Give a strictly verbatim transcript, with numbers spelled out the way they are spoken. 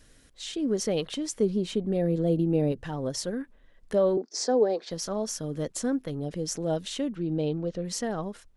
She was anxious that he should marry Lady Mary Palliser, though so anxious also that something of his love should remain with herself.